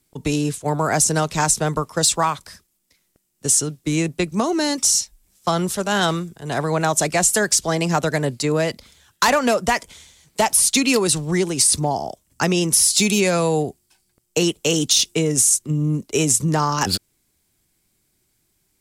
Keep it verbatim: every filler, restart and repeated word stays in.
will be former S N L cast member Chris Rock. This will be a big moment. Fun for them and everyone else. I guess they're explaining how they're going to do it. I don't know. That that studio is really small. I mean, Studio eight H is is not